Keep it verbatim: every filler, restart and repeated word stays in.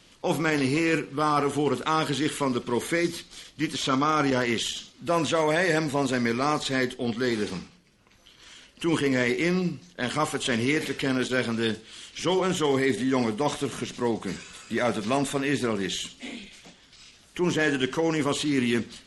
of mijn Heer ware voor het aangezicht van de profeet die te Samaria is. Dan zou hij hem van zijn melaatsheid ontledigen. Toen ging hij in en gaf het zijn Heer te kennen, zeggende: Zo en zo heeft de jonge dochter gesproken, die uit het land van Israël is. Toen zeide de koning van Syrië: